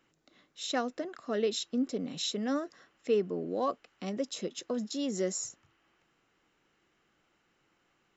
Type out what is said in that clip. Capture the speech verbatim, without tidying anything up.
Shelton College International Faber Walk and the Church of Jesus.